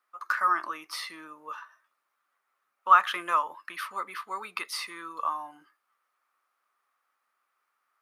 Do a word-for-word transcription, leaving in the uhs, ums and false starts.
currently to, well, actually, no, before, before we get to, um,